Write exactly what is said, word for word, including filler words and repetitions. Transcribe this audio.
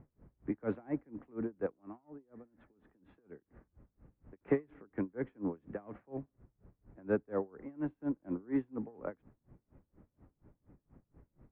because I concluded that when all the evidence was considered, the case for conviction was doubtful and that there were innocent and reasonable explanations.